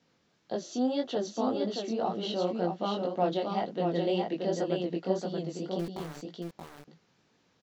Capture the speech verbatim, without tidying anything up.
A senior Transport Ministry official confirmed the project had been delayed because of a difficulty in seeking fund.